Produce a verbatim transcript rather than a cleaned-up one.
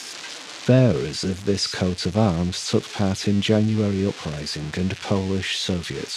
Bearers of this coat of arms took part in January Uprising and Polish Soviet